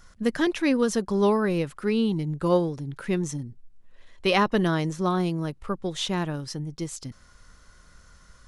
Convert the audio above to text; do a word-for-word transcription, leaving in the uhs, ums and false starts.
The country was a glory of green and gold and crimson, the Apennines lying like purple shadows in the distance.